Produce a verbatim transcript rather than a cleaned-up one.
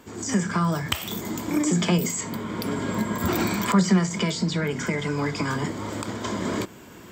It's his collar. It's his case. Force Investigation's already cleared him working on it.